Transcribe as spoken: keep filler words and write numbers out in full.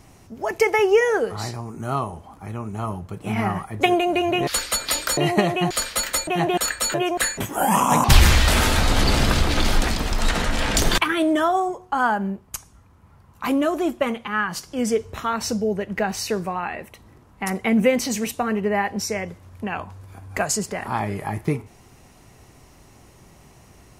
What did they use? I don't know. I don't know. But yeah. You know, I ding, ding, ding, ding, ding, ding, ding, ding, ding, ding. And I know, um, I know they've been asked, is it possible that Gus survived? And and Vince has responded to that and said, no, Gus is dead. I I think.